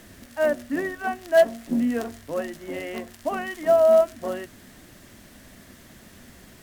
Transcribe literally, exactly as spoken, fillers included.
Es blühendes Mir, hol die, hol die, hol die.